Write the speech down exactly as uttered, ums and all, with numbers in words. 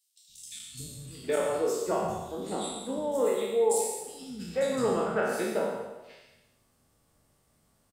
내려가서 야 정신아 너 이거 깨물러면 하면 안 된다.